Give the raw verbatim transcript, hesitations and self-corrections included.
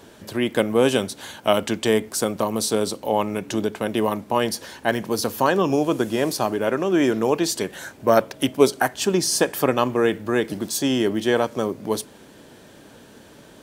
Three conversions uh, to take Saint Thomas's on to the twenty-one points, and it was the final move of the game, Sabir. I don't know if you noticed it, but it was actually set for a number eight break. You could see Wijayaratne was